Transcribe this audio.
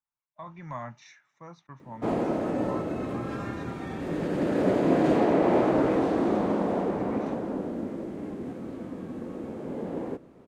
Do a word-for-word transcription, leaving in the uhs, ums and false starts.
Augie March first performance marked the introduction of